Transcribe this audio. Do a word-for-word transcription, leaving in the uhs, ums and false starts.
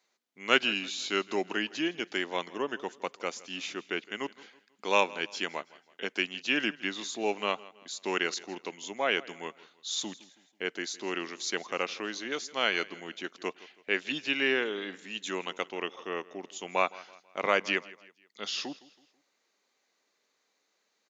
Надеюсь, добрый день, это Иван Громиков, подкаст «Еще пять минут». Главная тема этой недели, безусловно, история с Куртом Зума. Я думаю, суть этой истории уже всем хорошо известна. Я думаю, те, кто видели видео, на которых Курт Зума ради шут...